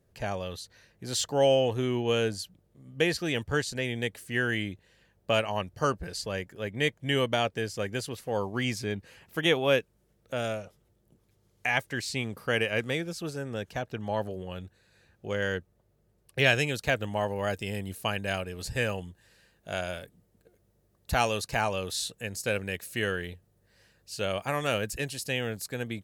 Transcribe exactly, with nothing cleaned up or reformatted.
Kalos. He's a Skrull who was basically impersonating Nick Fury, but on purpose. Like like Nick knew about this. Like this was for a reason. I forget what. Uh, after seeing credit, maybe this was in the Captain Marvel one, where, yeah, I think it was Captain Marvel. Where at the end you find out it was him, uh, Talos Kalos instead of Nick Fury. So I don't know. It's interesting. It's going to be